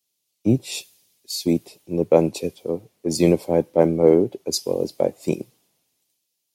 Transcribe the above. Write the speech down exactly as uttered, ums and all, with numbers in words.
Each suite in the Bantetto is unified by mode as well as by theme.